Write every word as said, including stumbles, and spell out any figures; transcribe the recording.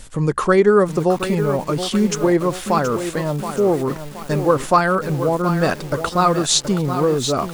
From the crater of the volcano, a huge wave of fire fanned forward, and where fire and water met, a cloud of steam rose up.